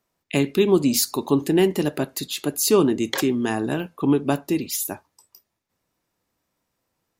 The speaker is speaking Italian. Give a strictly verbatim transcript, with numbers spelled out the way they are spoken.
È il primo disco contenente la partecipazione di Tim Mallare come batterista.